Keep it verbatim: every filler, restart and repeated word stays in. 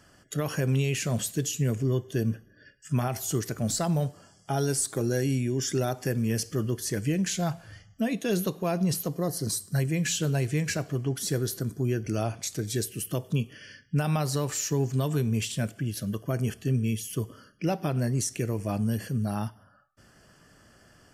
trochę mniejszą w styczniu, w lutym, w marcu już taką samą, ale z kolei już latem jest produkcja większa. No i to jest dokładnie sto procent. Największa, największa produkcja występuje dla czterdziestu stopni na Mazowszu, w Nowym Mieście nad Pilicą. Dokładnie w tym miejscu dla paneli skierowanych na